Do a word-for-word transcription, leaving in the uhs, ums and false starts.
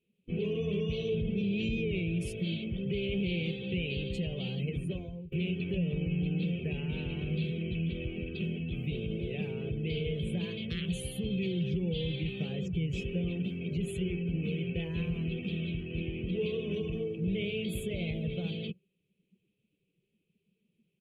E eis que de repente ela resolve então mudar. Vira a mesa, assume o jogo e faz questão de se cuidar. Oh, nem serva.